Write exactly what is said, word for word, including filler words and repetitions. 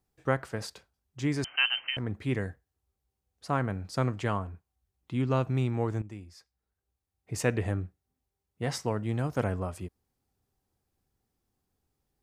breakfast, Jesus, Simon Peter, Simon, son of John, do you love me more than these? He said to him, Yes, Lord, you know that I love you.